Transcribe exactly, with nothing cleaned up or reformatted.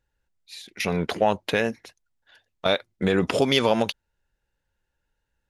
J'en ai trois en tête. Ouais, mais le premier vraiment